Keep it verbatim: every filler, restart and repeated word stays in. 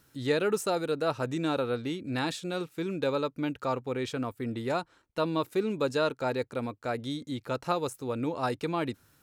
ಎರಡು ಸಾವಿರದ ಹದಿನಾರರಲ್ಲಿ, national film development corporation of India ತಮ್ಮ ಫಿಲ್ಮ್ ಬಜಾರ್ ಕಾರ್ಯಕ್ರಮಕ್ಕಾಗಿ ಈ ಕಥಾವಸ್ತುವನ್ನು ಆಯ್ಕೆ ಮಾಡಿತ್ತು.